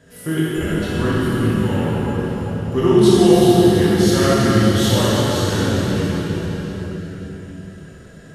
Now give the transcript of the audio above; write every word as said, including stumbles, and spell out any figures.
Fit and gratefully fine, but all too often we hear the sad news of cyclists ending the year.